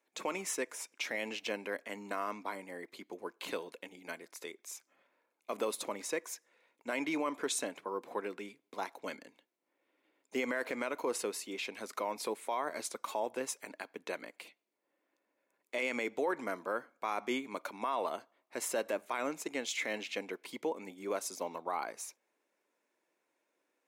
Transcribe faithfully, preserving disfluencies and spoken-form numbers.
twenty-six transgender and non-binary people were killed in the United States. Of those twenty-six, ninety-one percent were reportedly Black women. The American Medical Association has gone so far as to call this an epidemic. A M A board member Bobby McCamala has said that violence against transgender people in the U S is on the rise.